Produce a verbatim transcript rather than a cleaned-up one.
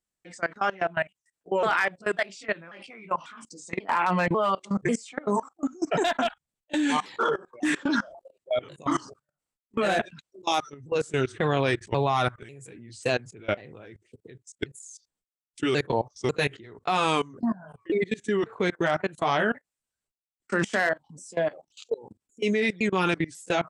So I called you. I'm like, well, I played like shit. And they're like, here, you don't have to say that. I'm like, well, it's true. But a lot of listeners can relate to a lot of things that you said today. Like, it's it's really cool. So thank you. Um, can you just do a quick rapid fire? For sure. So, he made you want to be stuck